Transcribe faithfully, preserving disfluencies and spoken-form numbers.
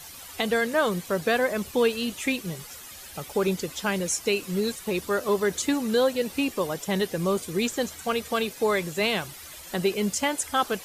and are known for better employee treatment. According to China's state newspaper, over two million people attended the most recent twenty twenty-four exam, and the intense competition